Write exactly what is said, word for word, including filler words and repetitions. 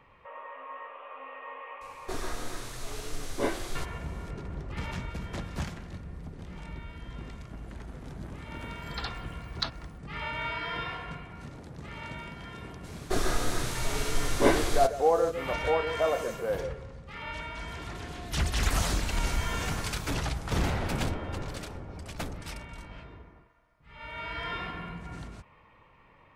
Got orders from the Fort Pelican Bay.